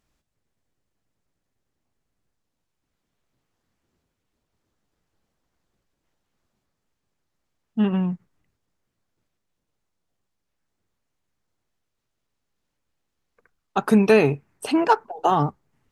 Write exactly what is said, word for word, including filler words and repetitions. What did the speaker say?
응, 응. 아, 근데 생각보다